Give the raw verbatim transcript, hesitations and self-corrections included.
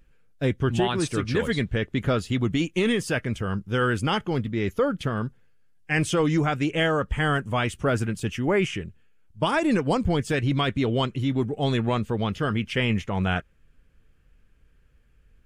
a particularly Monster significant choice. pick because he would be in his second term. There is not going to be a third term, and so you have the heir apparent vice president situation. Biden at one point said he might be a one. He would only run for one term. He changed on that.